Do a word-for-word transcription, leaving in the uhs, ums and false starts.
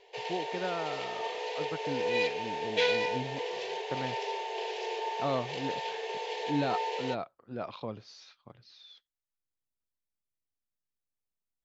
فوق كده قصدك ال ال ال ال ال ال تمام. اه لا لا لا لا خالص خالص.